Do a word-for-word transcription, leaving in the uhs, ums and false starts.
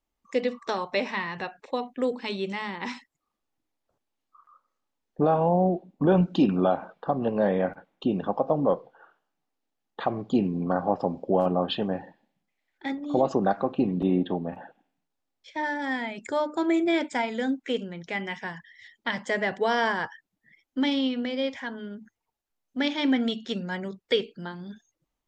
กระดึบต่อไปหาแบบพวกลูกไฮยีน่า แล้วเรื่องกลิ่นล่ะทำยังไงอะกลิ่นเขาก็ต้องแบบทำกลิ่นมาพอสมควรแล้วใช่ไหมอันนี้เพราะว่าสุนัขก็กลิ่นดีถูกไหมใช่ก็ก็ไม่แน่ใจเรื่องกลิ่นเหมือนกันนะคะอาจจะแบบว่าไม่ไม่ได้ทำไม่ให้มันมีกลิ่นมนุษย์ติดมั้ง